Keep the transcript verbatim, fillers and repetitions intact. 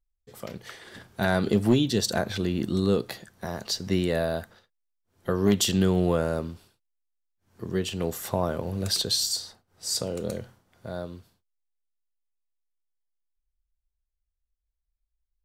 phone. Um, if we just actually look at the uh, original um, original file, let's just solo. Um,